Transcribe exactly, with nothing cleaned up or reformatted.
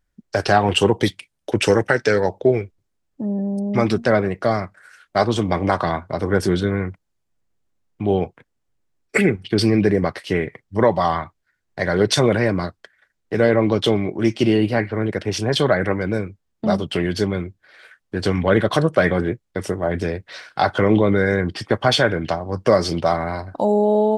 나 대학원 졸업이 곧 졸업할 때여갖고 그만둘 음, 때가 되니까 나도 좀 막 나가. 나도 그래서 요즘 뭐 교수님들이 막 그렇게 물어봐. 그러니까 요청을 해. 막 이런 이런 거 좀 우리끼리 얘기하기 그러니까 대신 해줘라 이러면은 응, 나도 좀 요즘은 이제 좀 머리가 커졌다 이거지. 그래서 막 이제 아 그런 거는 직접 하셔야 된다. 못 도와준다. 어,